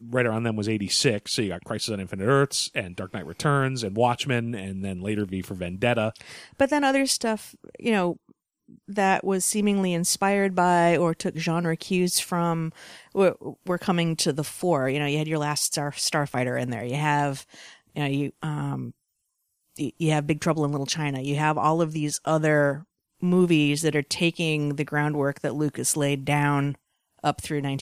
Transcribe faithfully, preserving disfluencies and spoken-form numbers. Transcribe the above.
right around them was eighty-six. So you got Crisis on Infinite Earths and Dark Knight Returns and Watchmen, and then later V for Vendetta. But then other stuff, you know, that was seemingly inspired by or took genre cues from were, were coming to the fore. You know, you had your last Star Starfighter in there. You have, you know, you um, you have Big Trouble in Little China. You have all of these other movies that are taking the groundwork that Lucas laid down up through nineteen